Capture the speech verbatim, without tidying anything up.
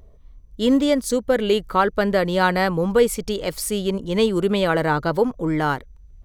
Indian super league கால்பந்து அணியான Mumbai city எஃப்.சி.யின் இணை உரிமையாளராகவும் உள்ளார்.